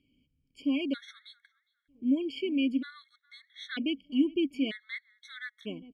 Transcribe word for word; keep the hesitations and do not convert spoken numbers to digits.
ছয় দশমিক মুন্সি মেজবাউদ্দিন সাবেক ইউপি চেয়ারম্যান চোরাচাঁদ